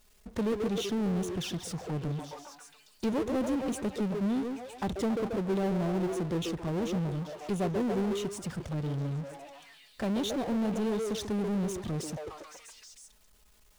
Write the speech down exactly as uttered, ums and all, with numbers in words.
Лето решил не спешить с уходом. И вот в один из таких дней Артемка прогулял на улице дольше положенного и забыл выучить стихотворение. Конечно, он надеялся, что его не спросят.